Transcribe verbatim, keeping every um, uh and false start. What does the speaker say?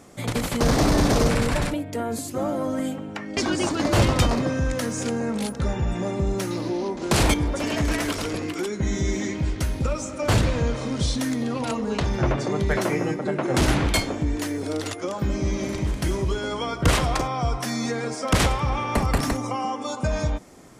If you let me down slowly, ऐसे मुकम्मल हो गई जिंदगी, दस्तके खुशियों में हर कमी यूं बेवजह थी ये सदा ख्वाब दे।